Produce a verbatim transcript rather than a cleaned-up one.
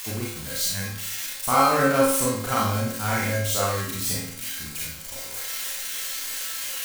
weakness, and far enough from common, I am sorry to say.